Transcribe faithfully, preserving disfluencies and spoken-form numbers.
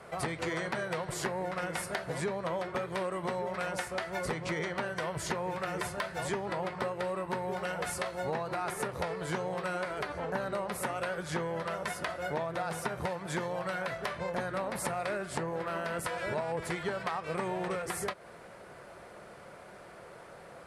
تکی من آبشون است جونم به قربون است تکی من آبشون است جونم به قربون است با دست خم جونه انام سر جون است با دست خم جونه انام سر جون است با تیگ مغرور است